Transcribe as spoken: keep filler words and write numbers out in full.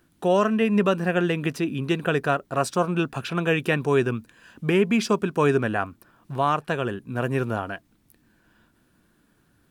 Quarantine നിബന്ധനകൾ ലംഘിച്ച് Indian കളിക്കാർ റെസ്റ്റോറന്റിൽ ഭക്ഷണം കഴിക്കാൻ പോയതും ബേബി ഷോപ്പിൽ പോയതുമെല്ലാം വാർത്തകളിൽ നിറഞ്ഞിരുന്നതാണ്.